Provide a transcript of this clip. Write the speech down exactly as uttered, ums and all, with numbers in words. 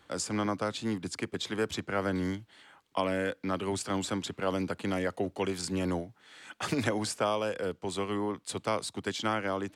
Jsem na natáčení vždycky pečlivě připravený, ale na druhou stranu jsem připraven taky na jakoukoliv změnu a neustále pozoruju, co ta skutečná realita